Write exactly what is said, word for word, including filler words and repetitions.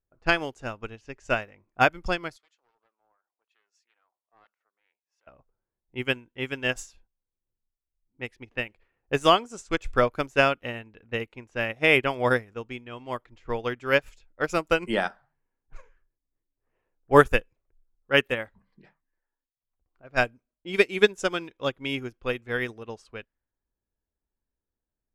Time will tell, but it's exciting. I've been playing my Switch a little bit more, which is, you know, odd for me. So even even this makes me think. As long as the Switch Pro comes out and they can say, hey, don't worry, there'll be no more controller drift or something. Yeah. Worth it. Right there. Yeah. I've had, even even someone like me who's played very little Switch